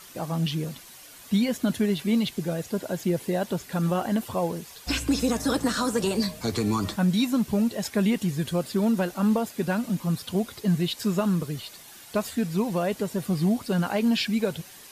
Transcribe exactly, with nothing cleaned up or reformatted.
arrangiert. Die ist natürlich wenig begeistert, als sie erfährt, dass Canva eine Frau ist. Lasst mich wieder zurück nach Hause gehen. Halt den Mund. An diesem Punkt eskaliert die Situation, weil Ambers Gedankenkonstrukt in sich zusammenbricht. Das führt so weit, dass er versucht, seine eigene Schwiegertochter